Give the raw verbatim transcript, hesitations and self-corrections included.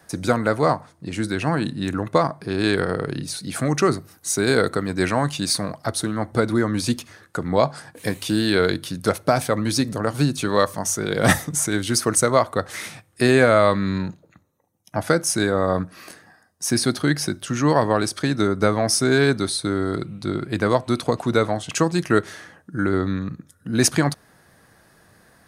c'est bien de l'avoir. Il y a juste des gens, ils, ils l'ont pas, et euh, ils, ils font autre chose. C'est euh, comme il y a des gens qui sont absolument pas doués en musique, comme moi, et qui, euh, qui doivent pas faire de musique dans leur vie, tu vois. Enfin, c'est, euh, c'est juste, faut le savoir, quoi. Et euh, en fait, c'est... Euh, c'est ce truc, c'est toujours avoir l'esprit de, d'avancer de se, de, et d'avoir deux, trois coups d'avance. J'ai toujours dit que le, le, l'esprit entre...